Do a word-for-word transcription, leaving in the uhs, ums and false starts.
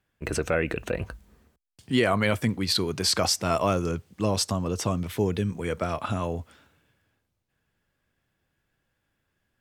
is a very good thing. Yeah, I mean, I think we sort of discussed that either last time or the time before, didn't we, about how